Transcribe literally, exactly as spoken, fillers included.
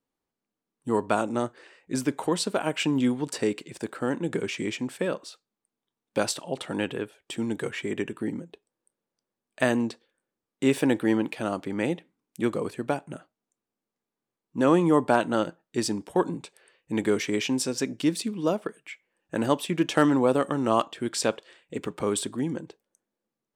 Your BATNA is the course of action you will take if the current negotiation fails. Best alternative to negotiated agreement. And if an agreement cannot be made, you'll go with your BATNA. Knowing your BATNA is important in negotiations as it gives you leverage and helps you determine whether or not to accept a proposed agreement.